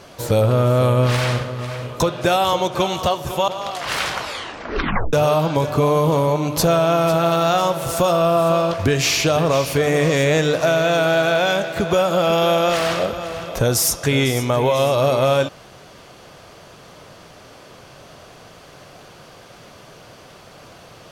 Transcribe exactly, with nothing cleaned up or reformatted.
قدامكم تظفر قدامكم تظفر بالشرف الأكبر تسقي موال